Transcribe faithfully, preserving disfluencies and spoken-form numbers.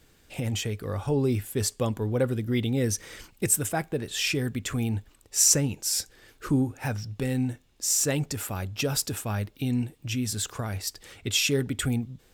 handshake or a holy fist bump or whatever the greeting is. It's the fact that it's shared between saints who have been sanctified, justified in Jesus Christ. It's shared between